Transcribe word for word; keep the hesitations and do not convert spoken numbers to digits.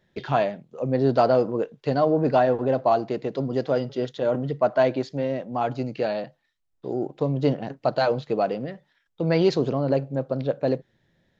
देखा है। और मेरे जो दादा वग- थे ना, वो भी गाय वगैरह पालते थे, तो मुझे थोड़ा इंटरेस्ट है और मुझे पता है कि इसमें मार्जिन क्या है। तो तो मुझे पता है उसके बारे में। तो मैं ये सोच रहा हूँ लाइक मैं पंद्रह पहले